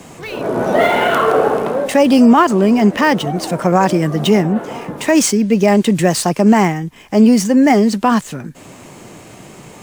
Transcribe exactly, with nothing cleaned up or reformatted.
Trading modeling and pageants for karate in the gym, Tracy began to dress like a man and use the men's bathroom.